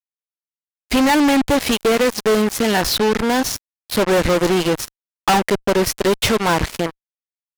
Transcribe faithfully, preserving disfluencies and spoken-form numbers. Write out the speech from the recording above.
Finalmente Figueres vence en las urnas sobre Rodríguez, aunque por estrecho margen.